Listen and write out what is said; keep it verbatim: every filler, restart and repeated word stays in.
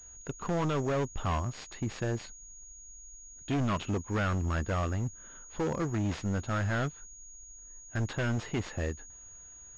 The corner well passed, he says, "Do not look round, my darling, for a reason that I have," and turns his head.